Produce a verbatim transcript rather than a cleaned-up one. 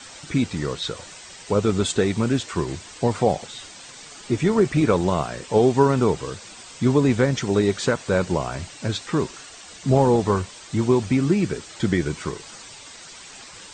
Repeat to yourself whether the statement is true or false. If you repeat a lie over and over, you will eventually accept that lie as truth. Moreover, you will believe it to be the truth.